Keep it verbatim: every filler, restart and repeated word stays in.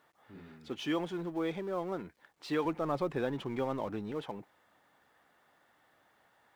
음. 그래서 주영순 후보의 해명은 지역을 떠나서 대단히 존경하는 어른이요. 정